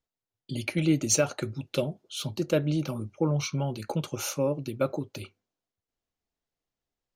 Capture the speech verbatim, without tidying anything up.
Les culées des arcs-boutants sont établies dans le prolongement des contreforts des bas-côtés.